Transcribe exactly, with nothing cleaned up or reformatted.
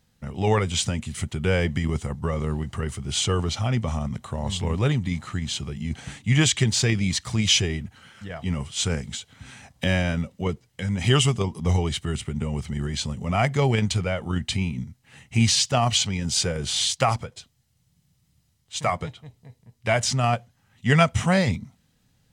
Lord, I just thank you for today. Be with our brother. We pray for this service. Hide him behind the cross, mm-hmm. Lord. Let him decrease so that you you just can say these cliched, yeah. you know, sayings. And what and here's what the, the Holy Spirit's been doing with me recently. When I go into that routine, he stops me and says, stop it. Stop it. That's not, you're not praying.